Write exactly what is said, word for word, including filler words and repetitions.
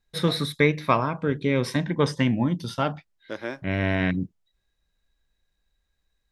Eu sou suspeito de falar porque eu sempre gostei muito, sabe? Aham. É,